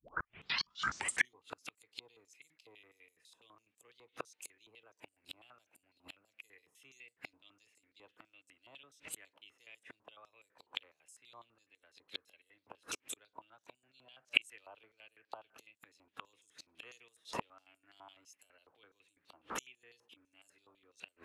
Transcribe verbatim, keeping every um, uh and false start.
¿Esto qué quiere decir? Que son proyectos que elige la comunidad, la comunidad es la que decide en dónde se invierten los dineros, y aquí se ha hecho un trabajo de co-creación desde la Secretaría de Infraestructura con la comunidad, y se va a arreglar el parque pues, en todos sus senderos, se van a instalar juegos infantiles, gimnasio biosalud